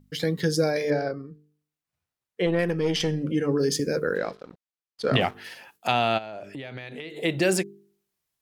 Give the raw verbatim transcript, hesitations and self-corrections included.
interesting because I, um, in animation, you don't really see that very often. So yeah, uh, yeah, man, it, it does